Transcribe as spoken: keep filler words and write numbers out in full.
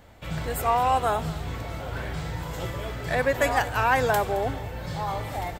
Just all the, everything at eye level. Oh, okay.